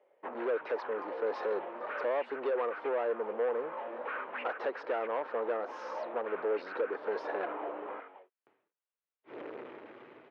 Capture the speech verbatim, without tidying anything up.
You got to text me with your first head. So I often get one at four a m in the morning. A text going off, and I go, one of the boys has got their first head.